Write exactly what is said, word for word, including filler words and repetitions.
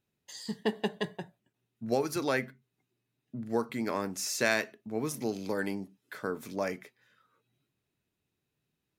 What was it like working on set? What was the learning curve like?